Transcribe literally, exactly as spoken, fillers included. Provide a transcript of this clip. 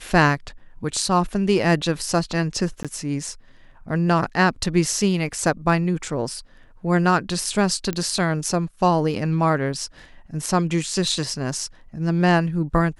fact which soften the edge of such antitheses, are not apt to be seen except by neutrals, who are not distressed to discern some folly in martyrs, and some judiciousness in the men who burnt